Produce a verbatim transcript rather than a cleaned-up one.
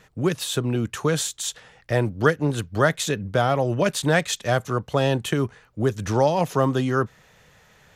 with some new twists. And Britain's Brexit battle. What's next after a plan to withdraw from the Europe?